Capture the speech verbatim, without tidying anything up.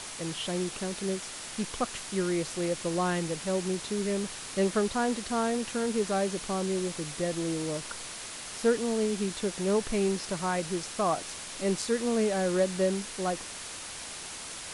and shiny countenance, he plucked furiously at the line that held me to him, and from time to time turned his eyes upon me with a deadly look. Certainly he took no pains to hide his thoughts, and certainly I read them like